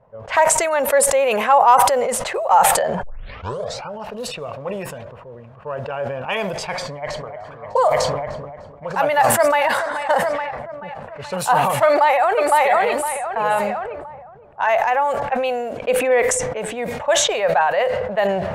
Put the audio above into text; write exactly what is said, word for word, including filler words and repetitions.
Texting when first dating, how often is too often? Yes, how often is too often? What do you think before we before I dive in? I am the texting expert. Well, texting expert. expert. I mean, my from, my, from my from my from my so uh, from my own experience, um, I I don't. I mean, if you're ex- if you're pushy about it, then